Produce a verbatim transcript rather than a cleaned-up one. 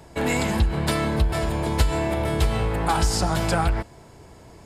I saw dark.